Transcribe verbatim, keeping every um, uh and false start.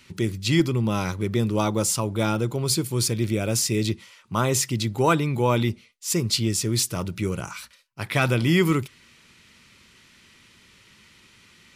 perdido no mar, bebendo água salgada como se fosse aliviar a sede, mas que de gole em gole sentia seu estado piorar. A cada livro